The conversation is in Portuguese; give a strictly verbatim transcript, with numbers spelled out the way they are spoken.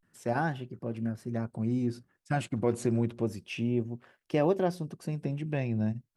Você acha que pode me auxiliar com isso? Você acha que pode ser muito positivo? Que é outro assunto que você entende bem, né?